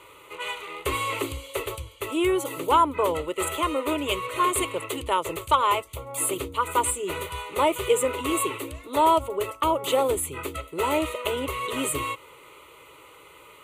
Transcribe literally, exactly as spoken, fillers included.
Here's Wambo with his Cameroonian classic of two thousand five, C'est pas facile. Life isn't easy. Love without jealousy. Life ain't easy.